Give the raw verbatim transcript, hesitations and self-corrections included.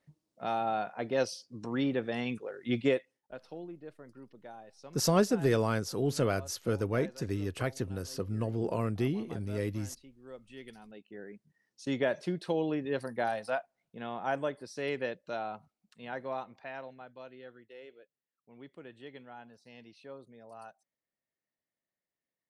uh, I guess, breed of angler. You get a totally different group of guys. Some the size of the alliance also adds further weight to the attractiveness of novel R and D in the eighties. He grew up jigging on Lake Erie. So you got two totally different guys. I, you know, I'd like to say that, uh, you know, I go out and paddle my buddy every day, but when we put a jigging rod in his hand, he shows me a lot.